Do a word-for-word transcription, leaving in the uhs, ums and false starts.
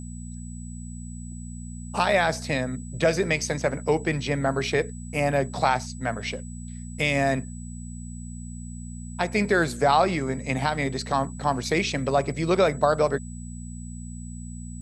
I asked him, does it make sense to have an open gym membership and a class membership? And I think there's value in, in having a discount conversation, but like, if you look at like barbell